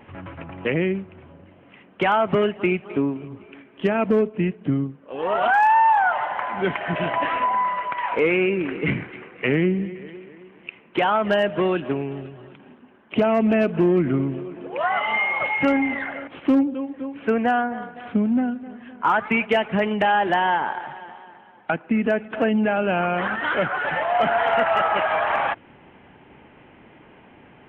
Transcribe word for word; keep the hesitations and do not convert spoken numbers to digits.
ए, क्या बोलती तू, क्या बोलती तू, ए, ए, क्या मैं बोलूं, क्या मैं बोलूं, सुन सुन सुना सुना आती क्या खंडाला, आती क्या खंडाला।